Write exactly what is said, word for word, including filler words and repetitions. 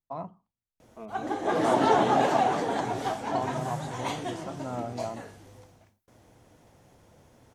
اه اه طبعا بنلعب صغير، بس احنا يعني